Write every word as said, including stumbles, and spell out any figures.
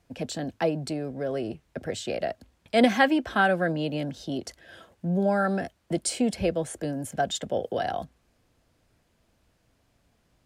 kitchen, I do really appreciate it. In a heavy pot over medium heat, warm the two tablespoons vegetable oil.